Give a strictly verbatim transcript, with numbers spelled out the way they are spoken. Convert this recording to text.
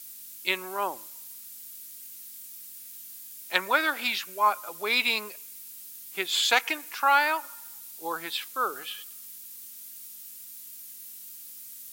in Rome. And whether he's wa- waiting his second trial or his first,